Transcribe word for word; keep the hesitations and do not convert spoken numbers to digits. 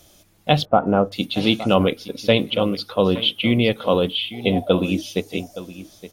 Espat now teaches economics at Saint John's College Junior College in Belize City.